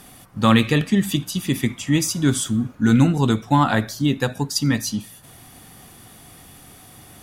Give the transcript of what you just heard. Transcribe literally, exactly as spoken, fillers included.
Dans les calculs fictifs effectués ci-dessous, le nombre de points acquis est approximatif.